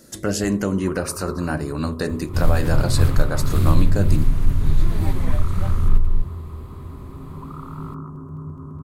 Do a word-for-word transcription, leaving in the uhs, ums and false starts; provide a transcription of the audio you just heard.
Es presenta un llibre extraordinari, un autèntic treball de recerca gastronòmica dins